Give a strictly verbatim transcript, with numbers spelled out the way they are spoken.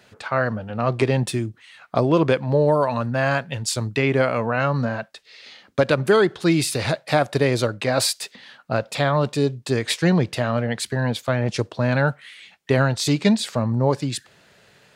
retirement. And I'll get into a little bit more on that and some data around that. But I'm very pleased to ha- have today as our guest, a talented, extremely talented and experienced financial planner, Darren Seekins from Northeast